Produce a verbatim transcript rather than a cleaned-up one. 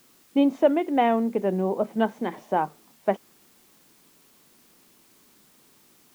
Ni'n symud mewn gyda nhw wythnos nesa, felly